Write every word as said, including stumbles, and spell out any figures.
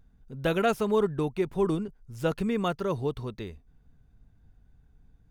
दगडासमोर डोके फोडून जखमी मात्र होत होते.